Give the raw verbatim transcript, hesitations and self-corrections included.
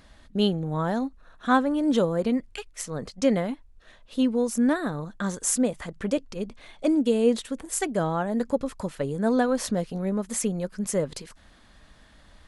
Meanwhile, having enjoyed an excellent dinner, he was now, as Smith had predicted, engaged with a cigar and a cup of coffee in the lower smoking room of the Senior Conservative.